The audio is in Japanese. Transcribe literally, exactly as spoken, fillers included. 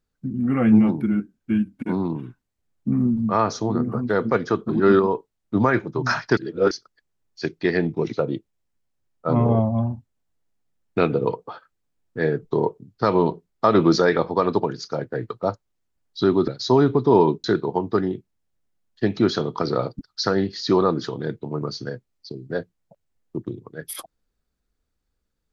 ぐらいになってるって言って、うん。うん。うん、ああ、そうなんだ。じゃあやっぱりちょっといろいろうまいことを書いてるんですかね。設計変更したり、あの、あなんだろう。えっと、多分、ある部材が他のところに使えたりとか、そういうことだ。そういうことをすると本当に研究者の数はたくさん必要なんでしょうね、と思いますね。そういうね、部分をね。